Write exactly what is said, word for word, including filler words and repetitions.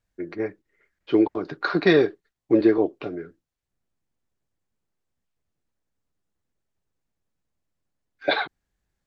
게 좋은 것 같아. 크게 문제가 없다면.